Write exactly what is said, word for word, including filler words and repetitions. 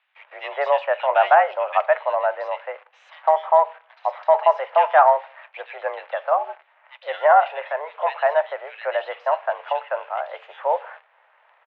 d'une dénonciation d'un bail, dont je rappelle qu'on en a dénoncé cent trente, entre cent trente et cent quarante depuis deux mille quatorze, eh bien, les familles comprennent assez vite que la défiance, ça ne fonctionne pas et qu'il faut